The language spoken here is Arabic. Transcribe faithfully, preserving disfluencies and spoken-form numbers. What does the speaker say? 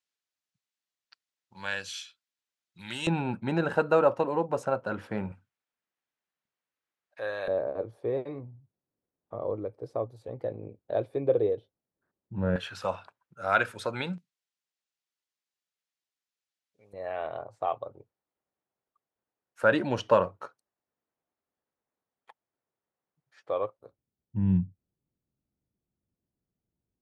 ماشي. مين مين اللي خد دوري أبطال أوروبا سنة ألفين؟ آآ ألفين هاقول لك تسعة وتسعين كان ألفين ده الريال. ماشي صح. عارف قصاد مين؟ ياه! صعبة دي. فريق مشترك. مشترك. إمم.